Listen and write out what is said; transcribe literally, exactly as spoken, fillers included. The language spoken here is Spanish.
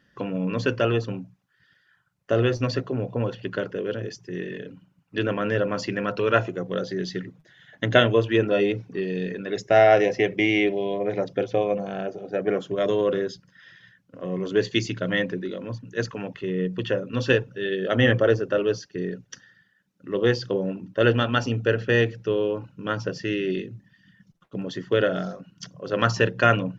como, no sé, tal vez un, tal vez no sé cómo, cómo explicarte, a ver, este, de una manera más cinematográfica, por así decirlo. En cambio, vos viendo ahí eh, en el estadio, así en vivo, ves las personas, o sea, ves los jugadores, o los ves físicamente, digamos, es como que, pucha, no sé, eh, a mí me parece tal vez que lo ves como tal vez más, más imperfecto, más así, como si fuera, o sea, más cercano